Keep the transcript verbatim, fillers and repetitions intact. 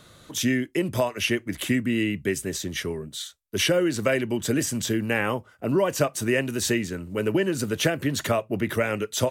To you in partnership with Q B E Business Insurance. The show is available to listen to now and right up to the end of the season when the winners of the Champions Cup will be crowned at top.